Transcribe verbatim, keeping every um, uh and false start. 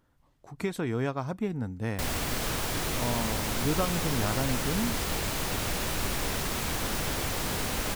국회에서 여야가 합의했는데 어, 여당이든 야당이든